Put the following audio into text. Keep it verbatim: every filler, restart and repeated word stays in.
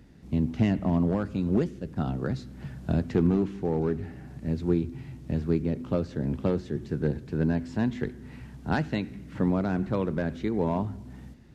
intent on working with the Congress uh, to move forward as we as we get closer and closer to the to the next century. I think, from what I'm told about you all,